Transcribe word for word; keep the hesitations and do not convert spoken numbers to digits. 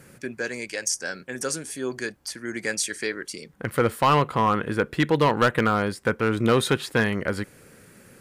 been betting against them, and it doesn't feel good to root against your favorite team. And for the final con is that people don't recognize that there's no such thing as a